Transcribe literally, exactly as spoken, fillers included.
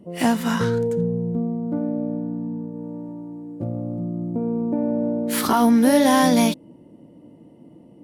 erwacht. Frau Müller lächelt.